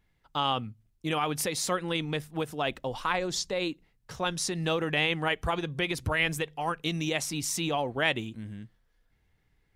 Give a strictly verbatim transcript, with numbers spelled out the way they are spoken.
Um, you know, I would say certainly with, with like Ohio State, Clemson, Notre Dame, right? Probably the biggest brands that aren't in the S E C already. Mm-hmm.